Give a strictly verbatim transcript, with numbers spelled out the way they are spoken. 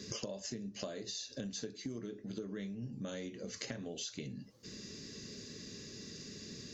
cloth in place and secured it with a ring made of camel skin.